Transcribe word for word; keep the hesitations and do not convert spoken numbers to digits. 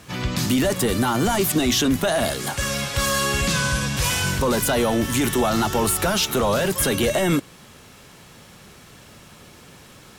Bilety na live nation kropka p l. Polecają Wirtualna Polska, Stroer, C G M